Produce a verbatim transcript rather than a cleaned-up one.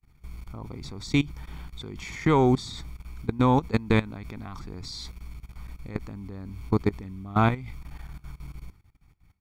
Okay, so see, so it shows the note, and then I can access it and then put it in my